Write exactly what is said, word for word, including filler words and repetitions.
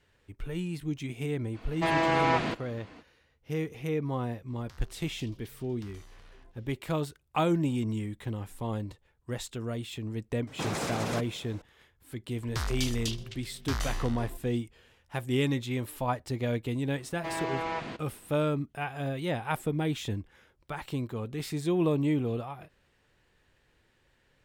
Please would you hear me? Please would you hear my prayer? Hear, hear my, my petition before you. Because only in you can I find restoration, redemption, salvation, forgiveness, healing, be stood back on my feet, have the energy and fight to go again. You know, it's that sort of affirm, uh, yeah, affirmation back in God. This is all on you, Lord. I,